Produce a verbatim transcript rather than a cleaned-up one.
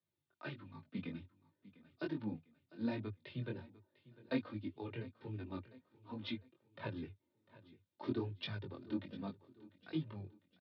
ꯑꯩꯕꯨ ꯉꯥꯛꯄꯤꯒꯅꯤ, ꯑꯗꯨꯕꯨ ꯂꯥꯏꯕꯛ ꯊꯤꯕꯅ ꯑꯩꯈꯣꯏꯒꯤ ꯑꯣꯔꯗꯔ ꯄꯨꯝꯅꯃꯛ ꯍꯧꯖꯤꯛ ꯊꯜꯂꯦ꯫ ꯈꯨꯗꯣꯡꯆꯥꯗꯕ ꯑꯗꯨꯒꯤꯗꯃꯛ ꯑꯩꯕꯨ